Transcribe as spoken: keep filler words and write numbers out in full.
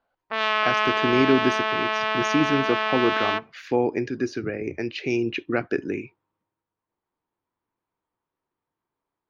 As the tornado dissipates, the seasons of Holodrum fall into disarray and change rapidly.